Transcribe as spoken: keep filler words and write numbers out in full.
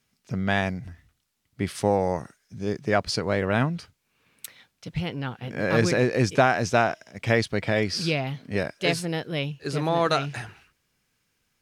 the men before the, the opposite way around? Depend no, I, I is, would, is that is that a case by case? Yeah, yeah, definitely. Is, is definitely. it more that